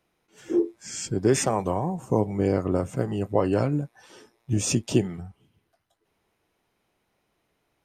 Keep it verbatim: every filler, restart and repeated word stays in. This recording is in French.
Ses descendants formèrent la famille royale du Sikkim.